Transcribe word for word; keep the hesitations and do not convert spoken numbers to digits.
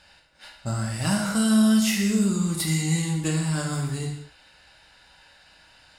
А я хочу тебя.